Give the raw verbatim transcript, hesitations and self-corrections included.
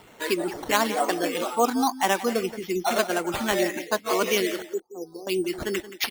industriali, il caldo del forno era quello che si sentiva dalla cucina di un perfetto ordine dello stesso in versione